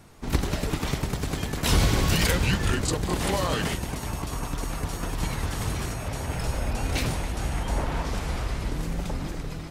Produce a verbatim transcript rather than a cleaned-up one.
The M U picks up the flag.